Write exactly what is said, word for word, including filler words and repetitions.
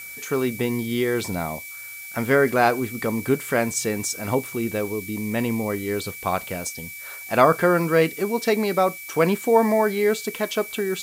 literally been years now. I'm very glad we've become good friends since, and hopefully there will be many more years of podcasting. At our current rate, it will take me about twenty-four more years to catch up to your